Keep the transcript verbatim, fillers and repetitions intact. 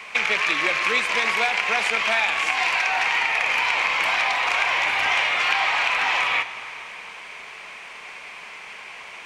fifty. You have three spins left. Press or pass.